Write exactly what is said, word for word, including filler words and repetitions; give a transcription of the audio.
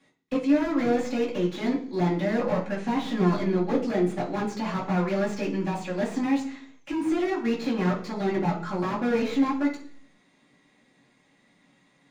If you're a real estate agent, lender, or professional in the Woodlands that wants to help our real estate investor listeners, consider reaching out to learn about collaboration opportunities.